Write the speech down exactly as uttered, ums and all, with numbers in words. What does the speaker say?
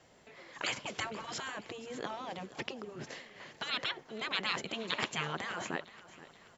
I think it's damn gross ah please ugh damn freaking gross no that time then my dad was eating 鸭脚 then I was like